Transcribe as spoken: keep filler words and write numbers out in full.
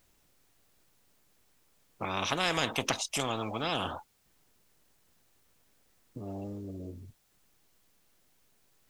아, 하나에만 이렇게 딱 집중하는구나. 음,